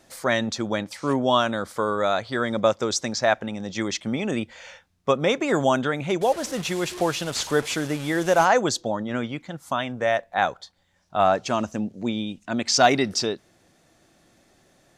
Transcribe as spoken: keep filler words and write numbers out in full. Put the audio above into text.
friend who went through one or for uh, hearing about those things happening in the Jewish community. But maybe you're wondering, hey, what was the Jewish portion of Scripture the year that I was born? You know, you can find that out. Uh, Jonathan, we, I'm excited to